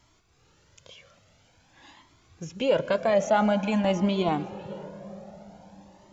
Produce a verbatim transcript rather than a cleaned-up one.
сбер какая самая длинная змея